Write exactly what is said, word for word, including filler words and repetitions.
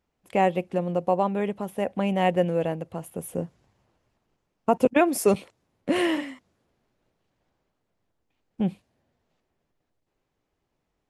Gel reklamında. Babam böyle pasta yapmayı nereden öğrendi pastası? Hatırlıyor musun? Hı.